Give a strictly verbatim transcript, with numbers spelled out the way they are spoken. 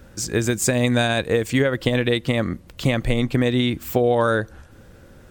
Is, is it saying that if you have a candidate cam- campaign committee for